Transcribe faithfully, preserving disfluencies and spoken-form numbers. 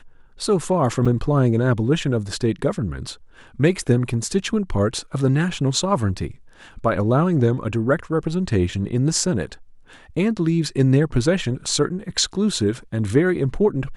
so far from implying an abolition of the state governments, makes them constituent parts of the national sovereignty by allowing them a direct representation in the Senate, and leaves in their possession certain exclusive and very important